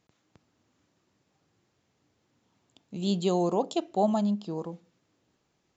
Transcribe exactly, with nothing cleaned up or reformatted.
видеоуроки по маникюру